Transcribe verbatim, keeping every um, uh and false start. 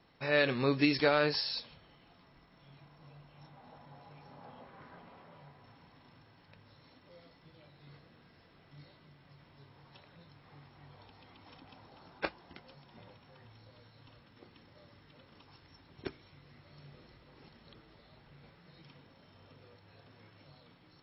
Go ahead and move these guys.